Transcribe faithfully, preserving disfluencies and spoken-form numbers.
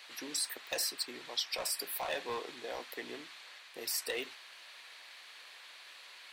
the Jews' capacity was justifiable in their opinion, they state